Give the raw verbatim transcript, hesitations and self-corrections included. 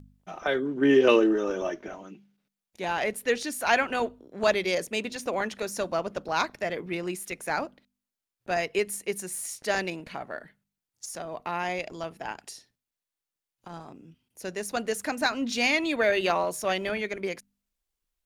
I really, really like that one. Yeah, it's there's just I don't know what it is. Maybe just the orange goes so well with the black that it really sticks out. But it's it's a stunning cover. So I love that. Um, so this one, this comes out in January, y'all. So I know you're going to be excited.